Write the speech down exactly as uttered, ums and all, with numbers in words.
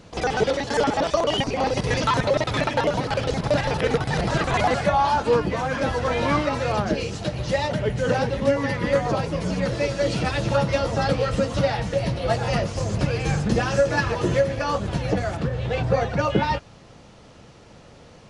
Jet, grab the blue right here so I can see your fingers. Catch you on the outside, work with Jet. Like this. Down her back. Here we go. Tara, lean forward. No patch.